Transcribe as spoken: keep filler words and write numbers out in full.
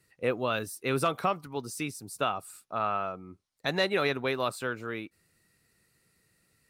it was it was uncomfortable to see some stuff. Um, and then, you know, he had weight loss surgery.